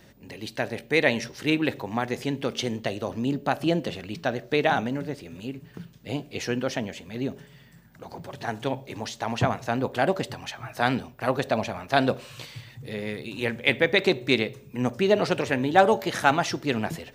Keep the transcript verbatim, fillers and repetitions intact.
de listas de espera insufribles, con más de ciento ochenta y dos mil pacientes en lista de espera, a menos de cien mil. ¿eh? Eso en dos años y medio. Luego, por tanto, hemos, estamos avanzando. Claro que estamos avanzando, claro que estamos avanzando. Eh, y el, el P P, ¿qué pide? Nos pide a nosotros el milagro que jamás supieron hacer.